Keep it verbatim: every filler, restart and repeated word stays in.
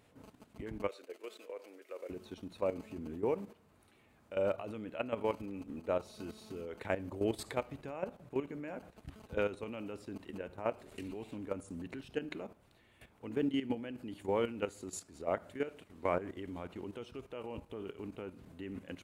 irgendwas in der Größenordnung mittlerweile zwischen zwei und vier Millionen. Also mit anderen Worten, das ist kein Großkapital, wohlgemerkt, sondern das sind in der Tat im Großen und Ganzen Mittelständler. Und wenn die im Moment nicht wollen, dass das gesagt wird, weil eben halt die Unterschrift darunter unter dem entsprechenden